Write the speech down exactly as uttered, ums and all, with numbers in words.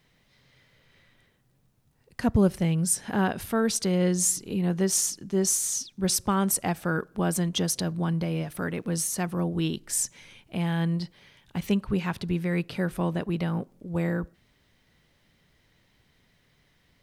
A couple of things. Uh, first is, you know, this this response effort wasn't just a one-day effort. It was several weeks. And I think we have to be very careful that we don't wear